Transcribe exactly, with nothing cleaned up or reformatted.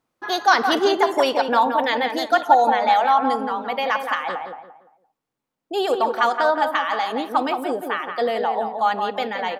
กี้ก่อนที่พี่จะคุยกับน้องคนนั้นนะพี่ก็โทรมาแล้วรอบนึงน้องไม่ได้รับสายหรอกนี่อยู่ตรงเคาน์เตอร์ภาษาอะไรนี่เขาไม่สื่อสารกันเลยเหรอองค์กรนี้เป็นอะไร